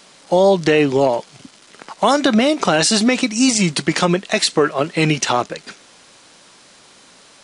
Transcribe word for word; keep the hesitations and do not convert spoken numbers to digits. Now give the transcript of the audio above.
all day long. On-demand classes make it easy to become an expert on any topic.